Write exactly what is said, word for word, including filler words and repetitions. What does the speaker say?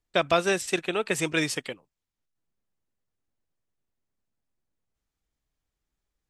capaz de decir que no, que siempre dice que no.